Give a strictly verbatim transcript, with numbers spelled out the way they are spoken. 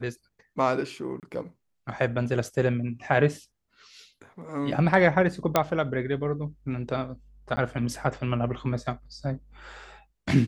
بإذنك. معلش قول كم. أحب أنزل أستلم من الحارس. تمام. أهم حاجة الحارس يكون بيعرف يلعب برجليه برضه، إن أنت أنت عارف المساحات في الملعب الخماسي عاملة إزاي.